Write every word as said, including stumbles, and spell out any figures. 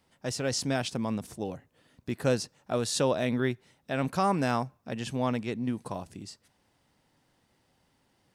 I said I smashed them on the floor because I was so angry. And I'm calm now. I just want to get new coffees.